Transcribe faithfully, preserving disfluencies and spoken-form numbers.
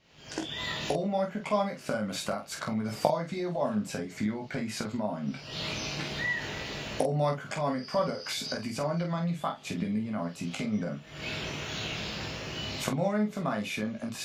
All microclimate thermostats come with a five year warranty for your peace of mind. All microclimate products are designed and manufactured in the United Kingdom. For more information and to